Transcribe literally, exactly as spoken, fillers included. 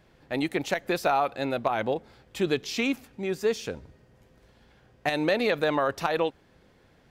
and you can check this out in the Bible, to the chief musician. And many of them are titled